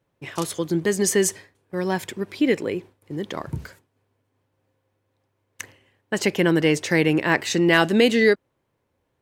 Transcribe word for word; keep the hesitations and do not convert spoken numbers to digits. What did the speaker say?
households and businesses who are left repeatedly in the dark. Let's check in on the day's trading action now. The major